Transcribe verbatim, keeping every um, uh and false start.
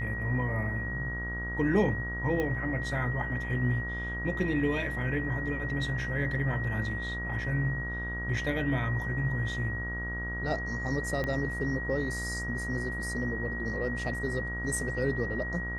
يعني هما كلهم، هو ومحمد سعد واحمد حلمي. ممكن اللي واقف على رجله لحد دلوقتي مثلا شويه كريم عبد العزيز، عشان بيشتغل مع مخرجين كويسين. لا، محمد سعد عامل فيلم كويس لسه نازل في السينما برضه من قريب، مش عارف لسه لسه بيتعرض ولا لا.